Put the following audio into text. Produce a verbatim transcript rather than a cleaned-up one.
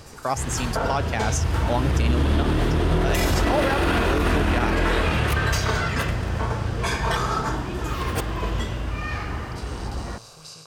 Across the Seams podcast, along with Daniel McDonald. Uh, he's all around a really good guy.